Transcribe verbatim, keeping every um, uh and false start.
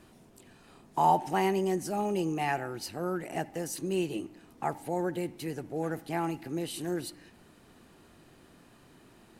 All planning and zoning matters heard at this meeting are forwarded to the Board of County Commissioners